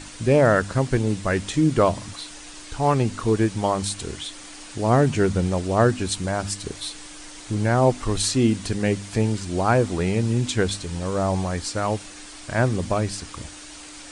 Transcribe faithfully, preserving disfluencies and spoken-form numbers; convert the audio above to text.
They are accompanied by two dogs, tawny-coated monsters, larger than the largest mastiffs, who now proceed to make things lively and interesting around myself and the bicycle.